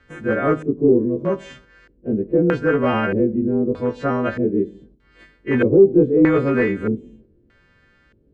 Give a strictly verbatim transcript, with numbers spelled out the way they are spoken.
der uitverkorene God en de kennis der waarheid die naar de godzaligheid is, in de hoop des eeuwige levens,